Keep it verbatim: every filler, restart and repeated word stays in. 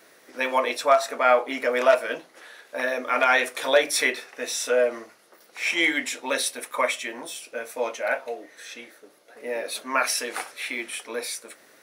they wanted to ask about Ego eleven, um, and I have collated this um, huge list of questions uh, for Jack. Whole sheaf of paper. Yeah, it's a massive, huge list of